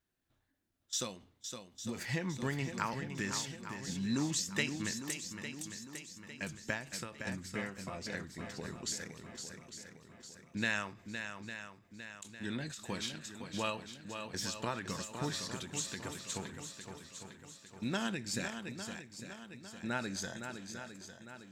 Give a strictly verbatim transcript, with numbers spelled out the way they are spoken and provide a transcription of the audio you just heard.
So, so, so with him so bringing him out bringing this, out this new statement, statement, statement, it backs up and verifies everything Tory was saying. Now, now, now, now, your next question. Well, well, is his bodyguard? Of course, he's going to stick up to Tory. Not exactly. Not exactly. Not exactly. Not exactly.